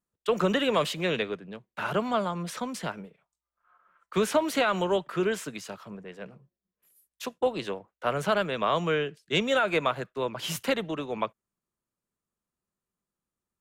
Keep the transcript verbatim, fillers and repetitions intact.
좀 건드리기만 하면 신경을 내거든요. 다른 말로 하면 섬세함이에요. 그 섬세함으로 글을 쓰기 시작하면 되잖아요. 축복이죠. 다른 사람의 마음을 예민하게 막 했던 막 히스테리 부리고 막